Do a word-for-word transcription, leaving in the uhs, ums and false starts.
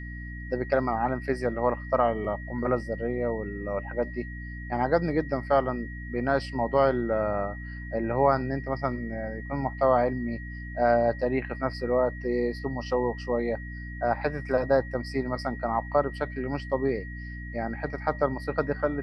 ده بيتكلم عن عالم فيزياء اللي هو اللي اخترع القنبلة الذرية وال- والحاجات دي. يعني عجبني جدا فعلا، بيناقش موضوع ال- اللي هو ان انت مثلا يكون محتوى علمي آه، تاريخي في نفس الوقت، اسلوب مشوق شوية. آه، حتة الأداء التمثيلي مثلا كان عبقري بشكل مش طبيعي. يعني حتة حتى الموسيقى دي خلت